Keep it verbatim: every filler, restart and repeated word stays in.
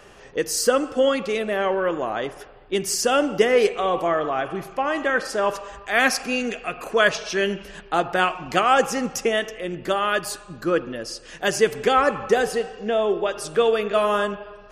At some point in our life, in some day of our life, we find ourselves asking a question about God's intent and God's goodness, as if God doesn't know what's going on,